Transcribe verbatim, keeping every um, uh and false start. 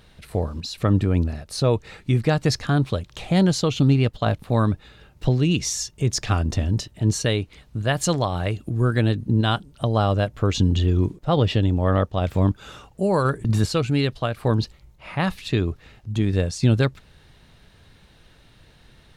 platforms from doing that. So you've got this conflict. Can a social media platform police its content and say, that's a lie, we're going to not allow that person to publish anymore on our platform? Or do the social media platforms have to do this? You know, they're